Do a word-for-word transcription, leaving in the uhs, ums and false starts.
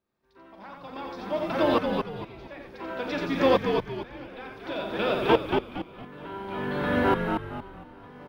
Just before